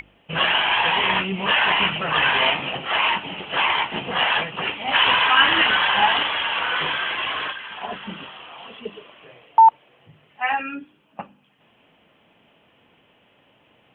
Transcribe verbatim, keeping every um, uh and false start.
Kasi mo kasi ba? Um